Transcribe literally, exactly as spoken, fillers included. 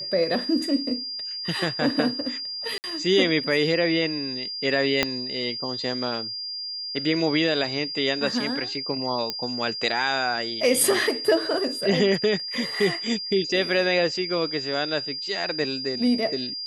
espera. Sí, en mi país era bien, era bien, eh, ¿cómo se llama? Es bien movida la gente y anda siempre Ajá, así como, como alterada y, exacto, exacto. y, y siempre Y andan así como que se van a asfixiar del, del, mira, del...